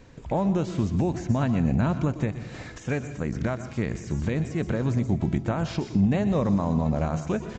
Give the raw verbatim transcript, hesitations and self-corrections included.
Onda su zbog smanjene naplate sredstva iz gradske subvencije prevozniku gubitašu nenormalno narasle,